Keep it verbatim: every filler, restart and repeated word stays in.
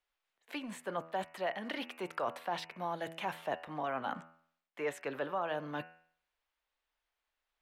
Finns det något bättre än riktigt gott färskmalet kaffe på morgonen? Det skulle väl vara en mag-